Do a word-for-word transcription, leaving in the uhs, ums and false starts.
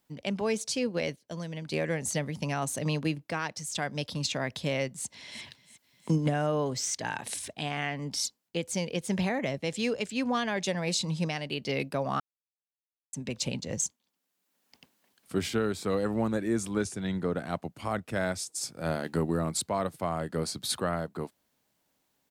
And boys too, with aluminum deodorants and everything else. I mean, we've got to start making sure our kids know stuff, and it's it's imperative. If you if you want our generation, humanity, to go on, some big changes. For sure. So everyone that is listening, go to Apple Podcasts. Uh, go. We're on Spotify. Go subscribe. Go